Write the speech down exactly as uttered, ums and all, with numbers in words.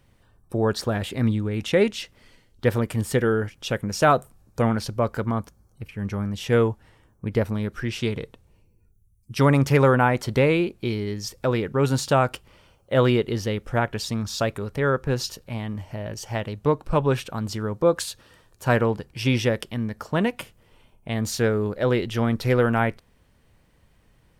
forward slash M U H H. Definitely consider checking us out, throwing us a buck a month if you're enjoying the show. We definitely appreciate it. Joining Taylor and I today is Elliot Rosenstock. Elliot is a practicing psychotherapist and has had a book published on Zero Books titled Zizek in the Clinic. And so Elliot joined Taylor and I